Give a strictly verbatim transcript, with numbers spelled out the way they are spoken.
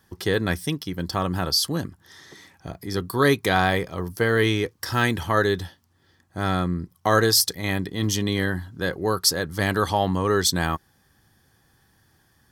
kid, and I think even taught him how to swim. Uh, he's a great guy, a very kind-hearted um, artist and engineer that works at Vanderhall Motors now.